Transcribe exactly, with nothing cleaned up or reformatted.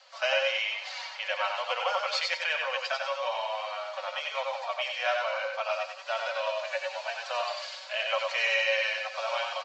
y demás, ¿no? Pero bueno, pero sí que estoy aprovechando con, con amigos, con familia, pues para disfrutar de los pequeños momentos en los que nos podemos encontrar.